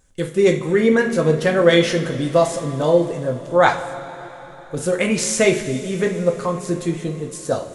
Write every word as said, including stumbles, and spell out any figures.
If the agreement of a generation could be thus annulled in a breath, was there any safety even in the Constitution itself?